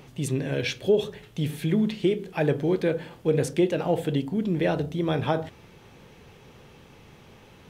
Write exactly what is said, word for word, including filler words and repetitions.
diesen äh, Spruch, die Flut hebt alle Boote, und das gilt dann auch für die guten Werte, die man hat.